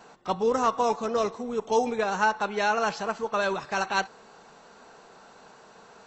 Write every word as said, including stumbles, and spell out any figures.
قبورها قول كنول كوي قومي ها قبيالة شرف وقبا وحكالقات